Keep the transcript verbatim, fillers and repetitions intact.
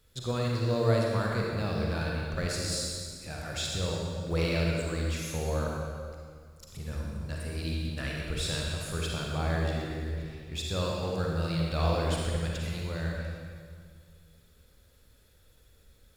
Going to the low-rise market? No, they're not. I mean, prices are still way out of reach for, you know, eighty, ninety percent of first-time buyers. You're, you're still over a million dollars pretty much anywhere